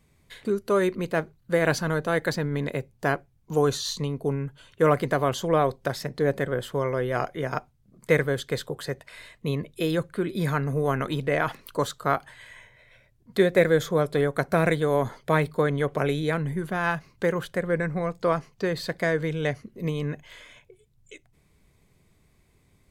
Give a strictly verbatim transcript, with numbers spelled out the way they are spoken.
Kyllä toi, mitä Veera sanoit aikaisemmin, että voisi niin kuin jollakin tavalla sulauttaa sen työterveyshuollon ja, ja terveyskeskukset, niin ei ole kyllä ihan huono idea, koska työterveyshuolto, joka tarjoaa paikoin jopa liian hyvää perusterveydenhuoltoa töissä käyville, niin